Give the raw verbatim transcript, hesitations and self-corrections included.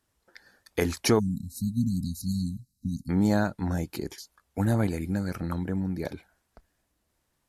El show fue coreografiado por Mia Michaels, una bailarina de renombre mundial.